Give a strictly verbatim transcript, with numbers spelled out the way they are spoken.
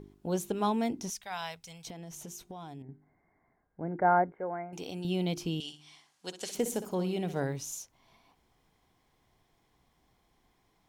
was the moment described in Genesis one, when God joined in unity with the physical universe